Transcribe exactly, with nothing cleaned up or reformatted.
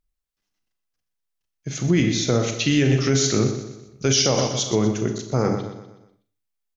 If we serve tea and crystal, the shop is going to expand.